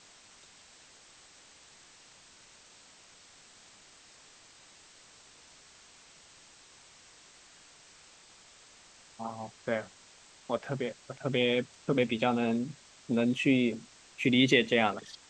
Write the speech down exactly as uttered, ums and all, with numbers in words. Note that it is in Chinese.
哦，对，我特别我特别特别比较能能去去理解这样的。